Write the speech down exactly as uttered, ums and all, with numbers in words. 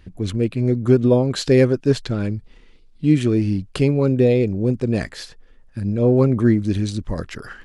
was making a good long stay of it this time. Usually he came one day and went the next, and no one grieved at his departure.